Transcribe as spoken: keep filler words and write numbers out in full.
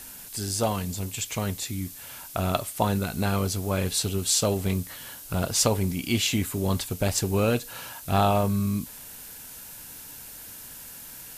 designs. I'm just trying to uh, find that now as a way of sort of solving uh, solving the issue, for want of a better word. Um,